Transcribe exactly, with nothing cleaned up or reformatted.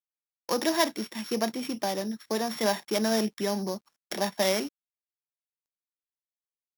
Otros artistas que participaron fueron Sebastiano del Piombo, Rafael